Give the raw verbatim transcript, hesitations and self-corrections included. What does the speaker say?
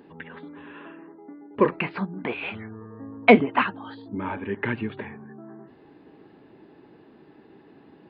propios, porque son de él, heredados. Madre, calle usted.